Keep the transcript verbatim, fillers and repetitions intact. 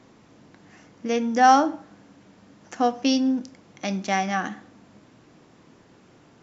Lindell Tobin and Janna